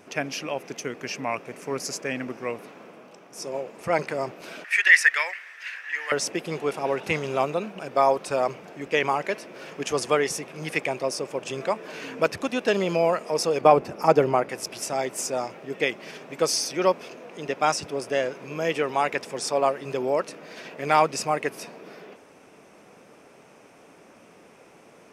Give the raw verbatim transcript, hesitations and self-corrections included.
potential of the Turkish market for sustainable growth. So, Frank, uh, a few days ago, you were speaking with our team in London about um, U K market, which was very significant also for Jinko. But could you tell me more also about other markets besides uh, U K? Because Europe, in the past, it was the major market for solar in the world, and now this market